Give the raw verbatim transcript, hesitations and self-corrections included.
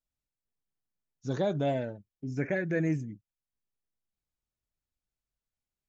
الذكاء ده الذكاء ده نسبي.